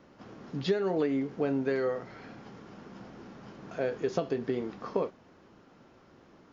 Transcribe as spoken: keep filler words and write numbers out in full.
generally when there uh, is something being cooked,